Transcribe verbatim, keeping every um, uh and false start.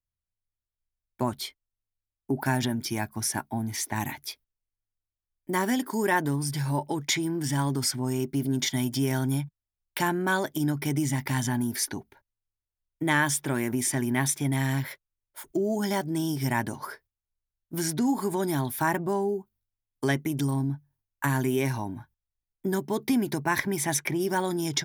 Poď, ukážem ti, ako sa oň starať. Na veľkú radosť ho očím vzal do svojej pivničnej dielne, kam mal inokedy zakázaný vstup. Nástroje viseli na stenách v úhľadných radoch. Vzduch voňal farbou, lepidlom a liehom. No pod týmito pachmi sa skrývalo niečo